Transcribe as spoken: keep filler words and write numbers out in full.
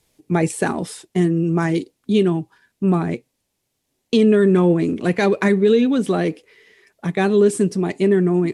myself and my, you know, my inner knowing. Like I, I really was like, I got to listen to my inner knowing.